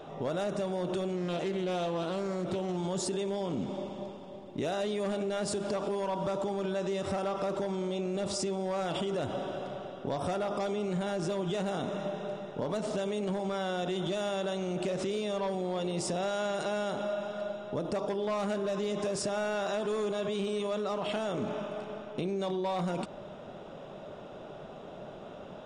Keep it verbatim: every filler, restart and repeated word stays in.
ولا تموتن إلا وأنتم مسلمون. يا أيها الناس اتقوا ربكم الذي خلقكم من نفس واحدة وخلق منها زوجها وبث منهما رجالا كثيرا ونساء واتقوا الله الذي تساءلون به والأرحام إن الله